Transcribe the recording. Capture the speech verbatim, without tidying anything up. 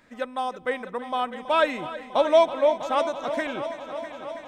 जन्नत बैन ब्रह्मांड पाई अवलोक लोक सादत अखिल